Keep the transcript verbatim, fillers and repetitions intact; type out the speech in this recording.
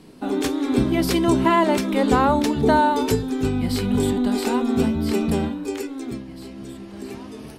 ja sinu hääleke laulda ja sinu süda saab tantsida.